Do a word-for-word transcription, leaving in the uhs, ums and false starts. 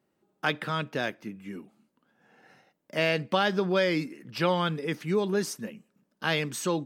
I contacted you. And by the way, John, if you're listening, I am so